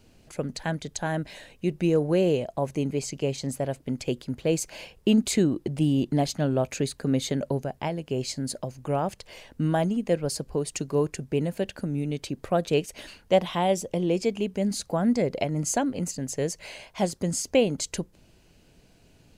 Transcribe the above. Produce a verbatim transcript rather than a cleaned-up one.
from time to time, you'd be aware of the investigations that have been taking place into the National Lotteries Commission over allegations of graft, money that was supposed to go to benefit community projects that has allegedly been squandered and in some instances has been spent to